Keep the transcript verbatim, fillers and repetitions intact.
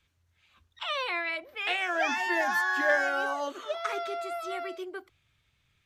Erin Fitzgerald! Erin Fitzgerald! I get to see everything before.